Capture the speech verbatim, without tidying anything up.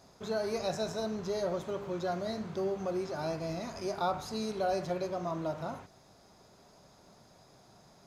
ये S S M जे hospital खुलजा में दो मरीज आए गए हैं। ये आपसी लड़ाई झगड़े का मामला था।